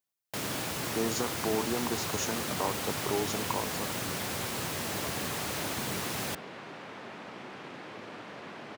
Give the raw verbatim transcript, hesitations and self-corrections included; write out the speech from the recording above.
There is a podium discussion about the pros and cons of it.